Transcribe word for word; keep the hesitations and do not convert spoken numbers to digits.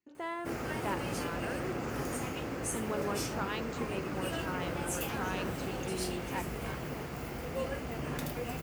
them that matter. And when we're trying to make more time and we're trying to do